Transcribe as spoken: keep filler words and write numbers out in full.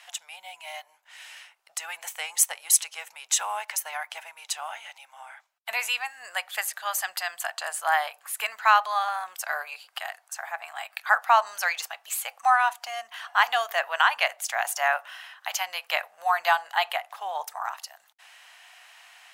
put meaning in doing the things that used to give me joy because they aren't giving me joy anymore. And there's even like physical symptoms such as like skin problems, or you could get start having like heart problems, or you just might be sick more often. I know that when I get stressed out, I tend to get worn down and I get colds more often.